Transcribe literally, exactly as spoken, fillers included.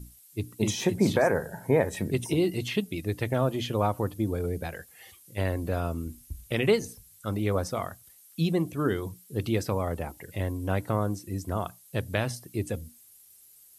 It, it, it should be better. Yeah, it should be. It, it, it should be. The technology should allow for it to be way, way better. And um, and it is on the E O S R, even through the D S L R adapter. And Nikon's is not. At best, it's a